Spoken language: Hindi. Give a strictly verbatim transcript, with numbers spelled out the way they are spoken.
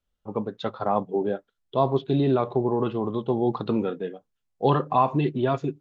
आपका बच्चा खराब हो गया, तो आप उसके लिए लाखों करोड़ों छोड़ दो तो वो खत्म कर देगा। और आपने, या फिर